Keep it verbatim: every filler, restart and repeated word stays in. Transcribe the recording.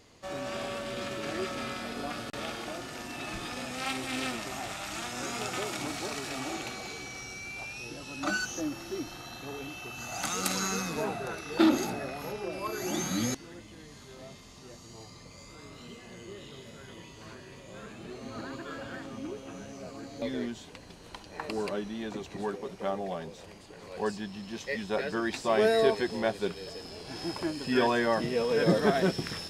Use for ideas as to where to put the panel lines, or did you just use that very scientific method? T L A R. T L A R. Right.